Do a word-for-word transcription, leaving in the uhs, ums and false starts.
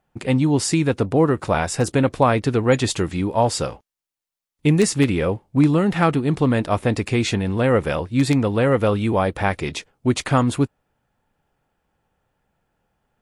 and you will see that the border class has been applied to the register view also. In this video, we learned how to implement authentication in Laravel using the Laravel U I package, which comes with